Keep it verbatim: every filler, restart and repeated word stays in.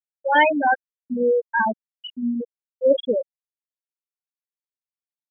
Why not you as she wishes?